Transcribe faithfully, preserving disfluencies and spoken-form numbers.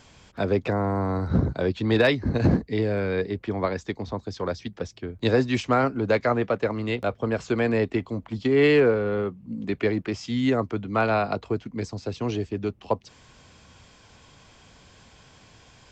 avec un avec une médaille et euh, et puis on va rester concentré sur la suite parce que il reste du chemin. Le Dakar n'est pas terminé. La première semaine a été compliquée, euh, des péripéties, un peu de mal à, à trouver toutes mes sensations. J'ai fait deux trois petits